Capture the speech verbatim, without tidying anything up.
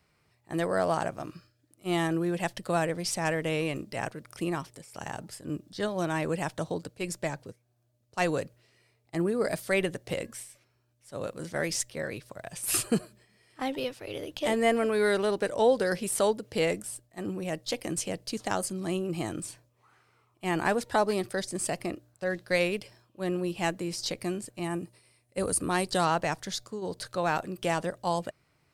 And there were a lot of them. And we would have to go out every Saturday, and Dad would clean off the slabs. And Jill and I would have to hold the pigs back with plywood. And we were afraid of the pigs, so it was very scary for us. I'd be afraid of the kids. And then when we were a little bit older, he sold the pigs, and we had chickens. He had two thousand laying hens. And I was probably in first and second, third grade when we had these chickens, and it was my job after school to go out and gather all the